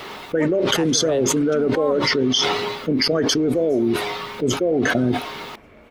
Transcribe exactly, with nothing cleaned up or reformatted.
They locked themselves in their laboratories and tried to evolve, as Gog had.